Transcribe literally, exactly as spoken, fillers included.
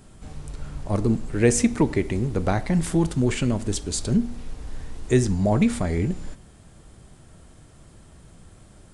or the reciprocating, the back and forth motion of this piston is modified